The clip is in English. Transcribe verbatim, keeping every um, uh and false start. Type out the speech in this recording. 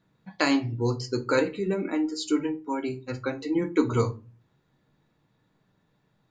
Time, both the curriculum and the student body have continued to grow.